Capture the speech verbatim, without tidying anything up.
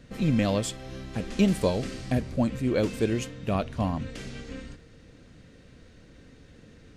Email us at info at point view outfitters dot com.